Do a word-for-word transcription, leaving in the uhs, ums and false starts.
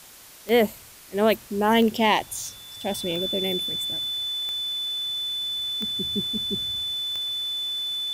Ugh. I know like nine cats. Trust me, I get their names mixed up.